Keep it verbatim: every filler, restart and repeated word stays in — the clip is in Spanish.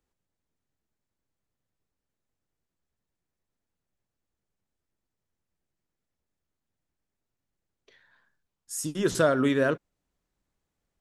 Sí, o sea, lo ideal